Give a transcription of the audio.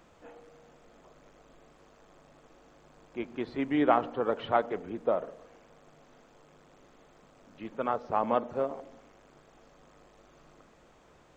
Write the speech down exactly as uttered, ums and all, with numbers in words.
कि किसी भी राष्ट्र रक्षा के भीतर जितना सामर्थ्य